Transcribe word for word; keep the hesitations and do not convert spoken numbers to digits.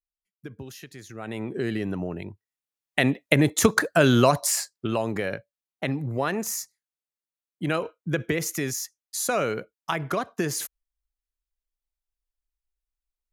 the bullshit is running early in the morning. And and it took a lot longer. And once, you know, the best is, so I got this